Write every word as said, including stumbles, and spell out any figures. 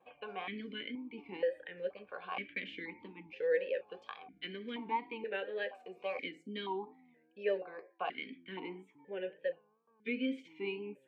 the manual button because I'm looking for high pressure the majority of the time. And the one bad thing about the Lux is there is no yogurt button. That is one of the biggest things